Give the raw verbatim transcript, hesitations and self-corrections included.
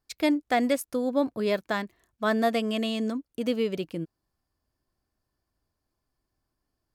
തക്ഷകൻ തന്റെ സ്തൂപം ഉയർത്താൻ വന്നതെങ്ങനെയെന്നും ഇത് വിവരിക്കുന്നു.